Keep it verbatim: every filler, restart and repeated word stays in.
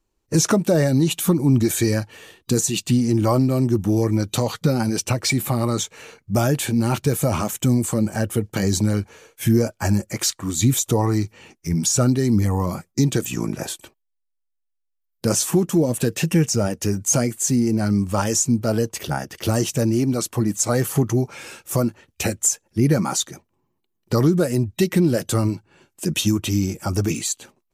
Es kommt daher nicht von ungefähr, dass sich die in London geborene Tochter eines Taxifahrers bald nach der Verhaftung von Edward Paisnell für eine Exklusivstory im Sunday Mirror interviewen lässt. Das Foto auf der Titelseite zeigt sie in einem weißen Ballettkleid, gleich daneben das Polizeifoto von Teds Ledermaske. Darüber in dicken Lettern The Beauty and the Beast.